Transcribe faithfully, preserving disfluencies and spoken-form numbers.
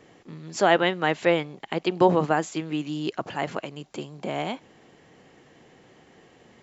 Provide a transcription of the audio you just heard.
mm, so I went with my friend. I think both of us didn't really apply for anything there.